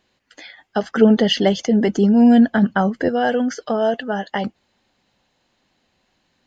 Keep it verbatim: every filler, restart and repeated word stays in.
Aufgrund der schlechten Bedingungen am Aufbewahrungsort war ein